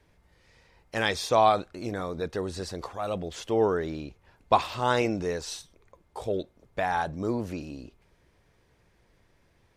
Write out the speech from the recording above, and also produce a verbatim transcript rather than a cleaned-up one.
And I saw, you know, that there was this incredible story behind this cult bad movie.